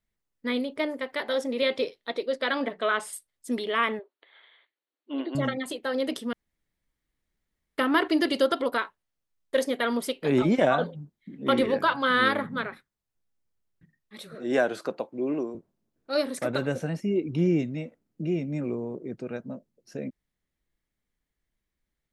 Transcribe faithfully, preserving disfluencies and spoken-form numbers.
Nah, ini kan kakak tahu sendiri adik adikku sekarang udah kelas sembilan. Itu cara Mm-mm. ngasih taunya itu gimana? Kamar pintu ditutup loh, Kak. Terus nyetel musik Eh, atau Iya, kalau kalau iya, dibuka iya. marah-marah. Aduh. Iya harus ketok dulu. Oh, ya harus Pada ketok. dasarnya sih gini, gini loh itu Retno. Saya